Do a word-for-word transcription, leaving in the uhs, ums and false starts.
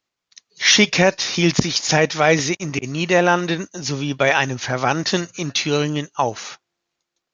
Schickert hielt sich zeitweise in den Niederlanden sowie bei einem Verwandten in Thüringen auf.